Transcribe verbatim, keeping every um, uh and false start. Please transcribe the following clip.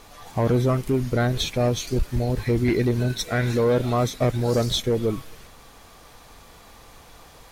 Horizontal branch stars with more heavy elements and lower mass are more unstable.